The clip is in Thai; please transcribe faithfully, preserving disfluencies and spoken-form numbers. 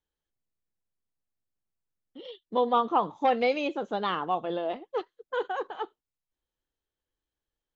มุมมองของคนไม่มีศาสนาบอกไปเลย